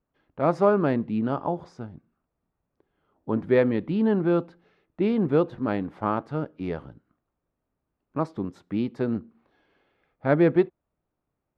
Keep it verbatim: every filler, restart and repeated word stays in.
Da soll mein Diener auch sein. Und wer mir dienen wird, den wird mein Vater ehren. Lasst uns beten. Herr, wir bitten